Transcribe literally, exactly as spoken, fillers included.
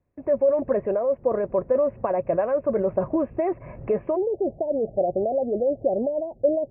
Fueron presionados por reporteros para que hablaran sobre los ajustes que son necesarios para frenar la violencia armada en la